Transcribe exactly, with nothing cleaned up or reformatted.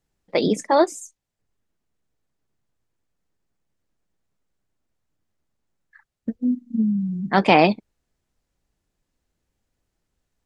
The East Coast? Mm, okay.